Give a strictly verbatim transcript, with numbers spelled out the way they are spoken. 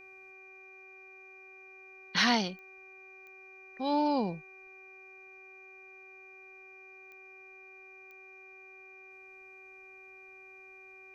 はい。おー。